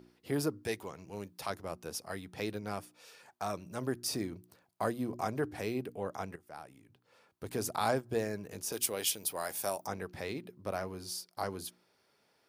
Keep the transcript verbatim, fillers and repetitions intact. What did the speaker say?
Here's a big one when we talk about this. Are you paid enough? Um, number two, are you underpaid or undervalued? Because I've been in situations where I felt underpaid, but I was I was